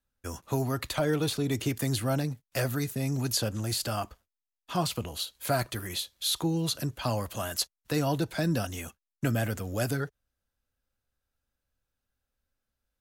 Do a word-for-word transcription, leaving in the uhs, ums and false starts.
who work tirelessly to keep things running, everything would suddenly stop. Hospitals, factories, schools, and power plants, they all depend on you, no matter the weather